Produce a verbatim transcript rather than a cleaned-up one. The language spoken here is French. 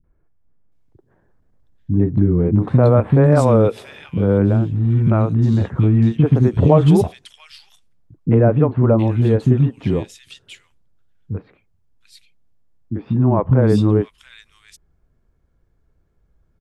Les deux, ouais. Donc ça va faire euh, euh, lundi, mardi, mercredi, ça, ça fait trois jours. Et la viande, faut la manger assez vite, tu vois. Parce que, parce que sinon, après, elle est mauvaise.